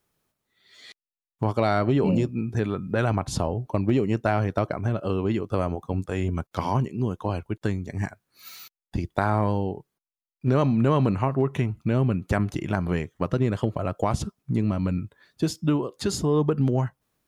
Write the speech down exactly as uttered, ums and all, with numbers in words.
Hoặc là ví dụ ừ. như thì đấy là mặt xấu. Còn ví dụ như tao thì tao cảm thấy là ừ ví dụ tao vào một công ty mà có những người có marketing chẳng hạn, thì tao nếu mà nếu mà mình hardworking, nếu mà mình chăm chỉ làm việc, và tất nhiên là không phải là quá sức, nhưng mà mình just do just a little bit more,